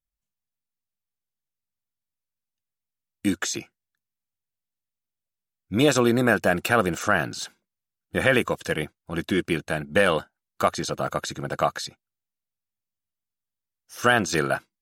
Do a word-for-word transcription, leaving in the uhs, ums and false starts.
Yksi. Mies oli nimeltään Calvin Franz, ja helikopteri oli tyypiltään Bell kaksisataakaksikymmentäkaksi. Franzilla